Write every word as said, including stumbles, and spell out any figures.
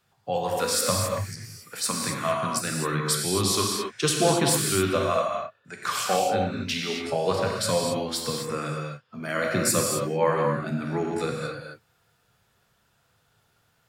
all of this stuff. If something happens, then we're exposed. So just walk us through the, the cotton geopolitics almost of the American Civil War and, and the role that